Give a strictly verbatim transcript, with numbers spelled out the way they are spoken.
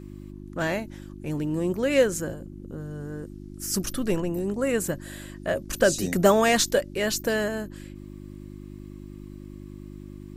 não é? Em língua inglesa, uh, sobretudo em língua inglesa, uh, portanto, Sim. e que dão esta... esta